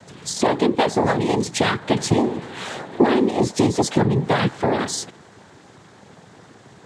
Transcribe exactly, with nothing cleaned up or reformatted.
Second Thessalonians chapter two. When is Jesus coming back for us?